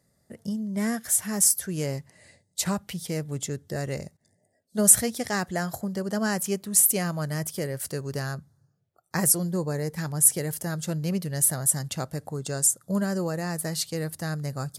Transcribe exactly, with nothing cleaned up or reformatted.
این نقص هست توی چاپی که وجود داره. نسخه که قبلا خونده بودم و از یه دوستی امانت گرفته بودم، از اون دوباره تماس گرفتم چون نمیدونستم مثلا چاپ کجاست. اونا دوباره ازش گرفتم، نگاه